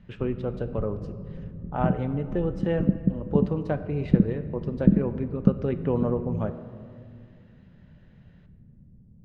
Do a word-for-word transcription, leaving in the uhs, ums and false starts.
শরীরচর্চা করা উচিত। আর এমনিতে হচ্ছে প্রথম চাকরি হিসেবে প্রথম চাকরির অভিজ্ঞতা তো একটু অন্যরকম হয়।